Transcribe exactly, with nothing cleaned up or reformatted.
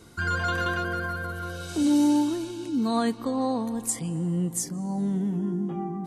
每愛過程中